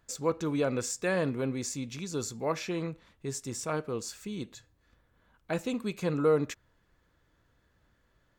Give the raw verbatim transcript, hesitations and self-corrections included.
What do we understand when we see Jesus washing his disciples' feet? I think we can learn